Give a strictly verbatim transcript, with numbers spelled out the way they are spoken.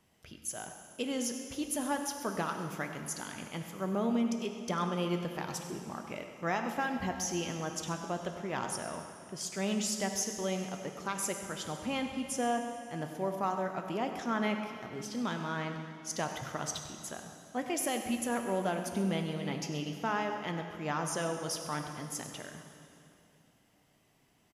pizza. It is Pizza Hut's forgotten Frankenstein, and for a moment, it dominated the fast food market. Grab a fountain Pepsi and let's talk about the Priazzo, the strange step-sibling of the classic personal pan pizza and the forefather of the iconic, at least in my mind, stuffed crust pizza. Like I said, Pizza Hut rolled out its new menu in nineteen eighty-five, and the Priazzo was front and center.